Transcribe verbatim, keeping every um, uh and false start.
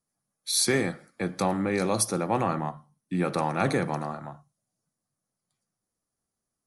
See, et ta on meie lastele vanaema, ja ta on äge vanaema.